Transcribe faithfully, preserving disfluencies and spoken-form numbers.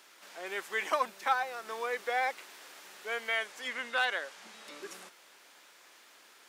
And if we don't die on the way back, then that's even better. It's